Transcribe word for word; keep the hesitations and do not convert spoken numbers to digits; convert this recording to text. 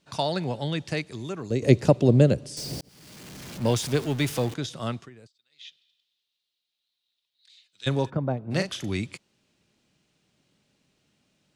calling will only take literally a couple of minutes. Most of it will be focused on predestination. Then we'll come back next week